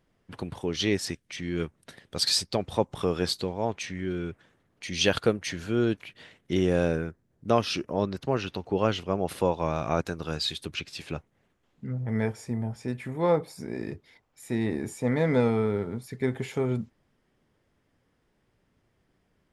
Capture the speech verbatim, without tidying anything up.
comme projet, c'est que tu, euh, parce que c'est ton propre restaurant, tu, euh, tu gères comme tu veux, tu- et euh, non, je- honnêtement, je t'encourage vraiment fort à, à atteindre cet objectif-là. Ouais, merci, merci. Tu vois, c'est, c'est, c'est même, euh, c'est quelque chose